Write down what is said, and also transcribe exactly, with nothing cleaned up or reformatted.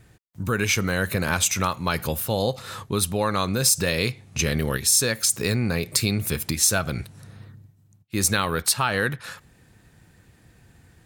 British-American astronaut Michael Full was born on this day, January sixth, in nineteen fifty-seven. He is now retired,